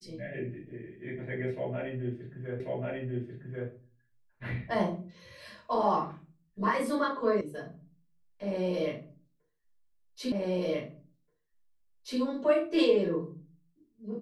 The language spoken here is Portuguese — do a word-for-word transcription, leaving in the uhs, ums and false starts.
Né? Ele, ele consegue só o nariz dele, se ele quiser, só o nariz dele, se ele quiser. É. Ó, mais uma coisa. É, ti- é, tinha um porteiro.